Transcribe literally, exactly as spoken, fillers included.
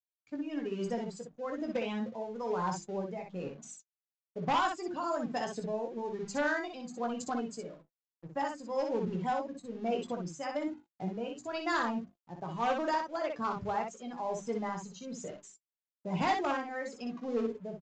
communities that have supported the band over the last four decades. The Boston Calling Festival will return in twenty twenty-two. The festival will be held between May twenty-seventh and May twenty-ninth at the Harvard Athletic Complex in Allston, Massachusetts. The headliners include the